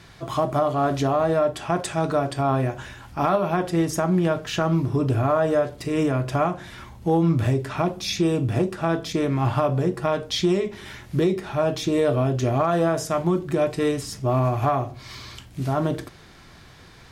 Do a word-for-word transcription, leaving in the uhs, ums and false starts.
Praparajaya Tathagataya Arhate Samyak Shambhudhaya Teyata Om Bhekhache Bhekhache Mahabhekhache Bhekhache Rajaya Samudgate Svaha. Damit